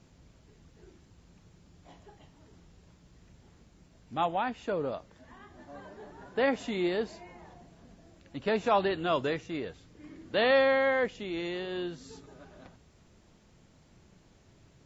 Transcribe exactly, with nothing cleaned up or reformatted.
My wife showed up. There she is. In case y'all didn't know, there she is. There she is.